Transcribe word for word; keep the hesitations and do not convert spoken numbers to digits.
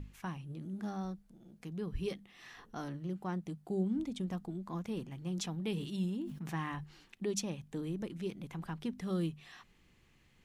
phải những uh, cái biểu hiện uh, liên quan tới cúm thì chúng ta cũng có thể là nhanh chóng để ý và đưa trẻ tới bệnh viện để thăm khám kịp thời.